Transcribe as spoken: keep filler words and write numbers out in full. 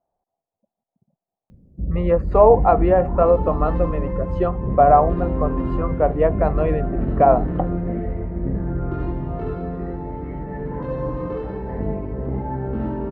Nyýazow había estado tomando medicación para una condición cardíaca no identificada.